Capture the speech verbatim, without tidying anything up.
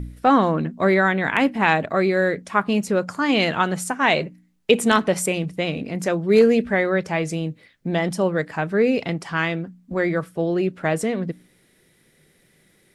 phone or you're on your iPad or you're talking to a client on the side, it's not the same thing. And so really prioritizing mental recovery and time where you're fully present with